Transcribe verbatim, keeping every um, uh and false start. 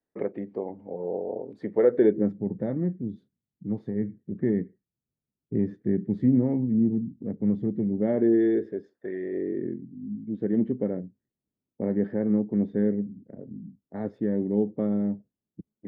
un ratito. O si fuera a teletransportarme, pues, no sé, creo que, este, pues sí, ¿no? Ir a conocer otros lugares, este, usaría mucho para, para viajar, ¿no? Conocer ah, Asia, Europa,